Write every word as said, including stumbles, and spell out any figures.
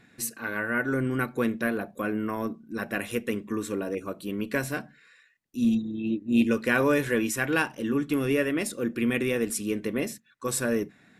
es agarrarlo en una cuenta, la cual no, la tarjeta incluso la dejo aquí en mi casa, y, y lo que hago es revisarla el último día de mes o el primer día del siguiente mes, cosa de